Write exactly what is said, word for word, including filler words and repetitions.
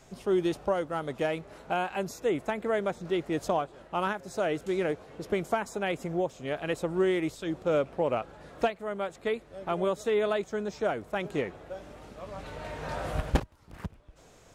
through this programme again. Uh, and Steve, thank you very much indeed for your time. And I have to say, it's been, you know, it's been fascinating watching you, and it's a really superb product. Thank you very much, Keith, and we'll see you later in the show. Thank you.